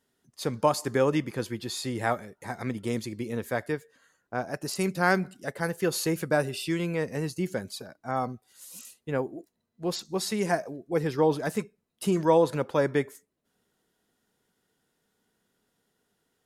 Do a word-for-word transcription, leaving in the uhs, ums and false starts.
some bustability because we just see how how many games he can be ineffective. Uh, at the same time, I kind of feel safe about his shooting and his defense. Um, you know, we'll we'll see how, what his roles. I think team role is going to play a big